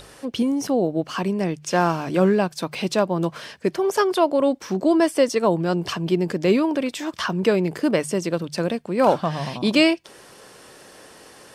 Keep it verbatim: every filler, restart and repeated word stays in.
빈소, 뭐 발인 날짜, 연락처, 계좌번호, 그 통상적으로 부고 메시지가 오면 담기는 그 내용들이 쭉 담겨 있는 그 메시지가 도착을 했고요. 이게